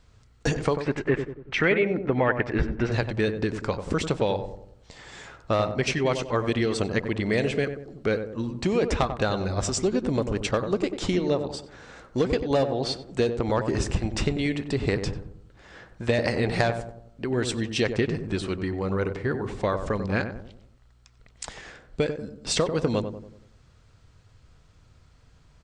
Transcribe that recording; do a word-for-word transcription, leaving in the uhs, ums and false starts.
Folks, it's, it's, trading the markets is, doesn't have to be that difficult. First of all, uh, make sure you watch our videos on equity management, but do a top-down analysis. Look at the monthly chart. Look at key levels. Look at levels that the market has continued to hit that and have where it's rejected. This would be one right up here. We're far from that. But start with a month.